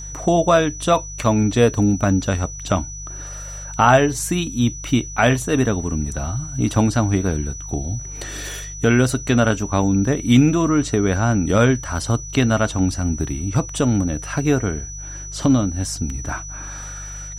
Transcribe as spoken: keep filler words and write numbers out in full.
포괄적 경제 동반자 협정 알씨이피, 알셉이라고 부릅니다. 이 정상회의가 열렸고 열여섯 개 나라 주 가운데 인도를 제외한 열다섯 개 나라 정상들이 협정문에 타결을 선언했습니다.